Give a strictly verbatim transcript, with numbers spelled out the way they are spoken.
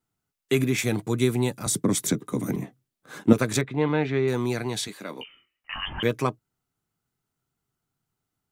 I když jen podivně a zprostředkovaně. No tak řekněme, že je mírně sichravou. Světla